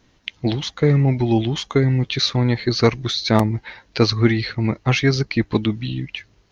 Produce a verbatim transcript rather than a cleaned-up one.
Лускаємо було лускаємо ті соняхи з гарбузцями та з горіхами, аж язики подубіють.